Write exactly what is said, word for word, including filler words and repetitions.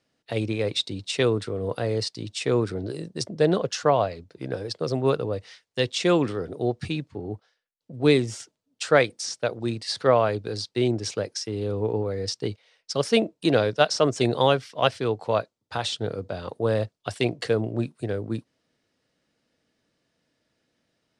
A D H D children or A S D children. It's they're not a tribe, you know, it doesn't work that way. They're children or people with traits that we describe as being dyslexia or, or A S D. So I think, you know, that's something I've I feel quite passionate about, where I think um, we, you know, we